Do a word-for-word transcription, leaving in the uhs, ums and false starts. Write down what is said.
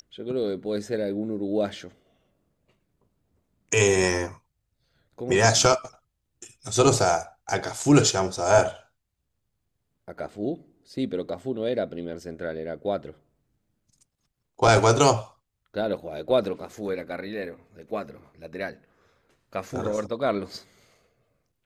Yo creo que puede ser algún uruguayo. Eh, ¿Cómo se Mirá, llama? yo, nosotros a, a Cafú lo llegamos a ver. ¿A Cafú? Sí, pero Cafú no era primer central, era cuatro. ¿Juega de cuatro? Claro, jugaba de cuatro, Cafú era carrilero, de cuatro, lateral. Cafú, Roberto Carlos.